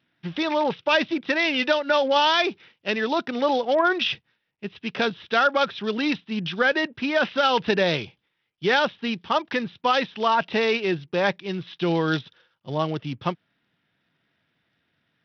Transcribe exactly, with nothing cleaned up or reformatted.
If you're feeling a little spicy today and you don't know why, and you're looking a little orange, it's because Starbucks released the dreaded P S L today. Yes, the pumpkin spice latte is back in stores, along with the pumpkin